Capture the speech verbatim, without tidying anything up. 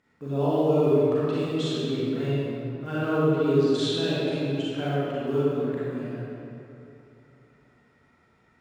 But although he pretends to be a man, I know that he is a snake whose power to look like a man.